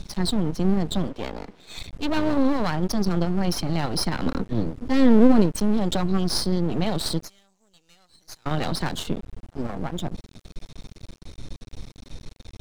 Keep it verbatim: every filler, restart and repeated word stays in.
才是我们今天的重点哎。一般问候完，正常都会闲聊一下嘛。嗯。但如果你今天的状况是你没有时间，或你没有很想要聊下去，嗯，完全。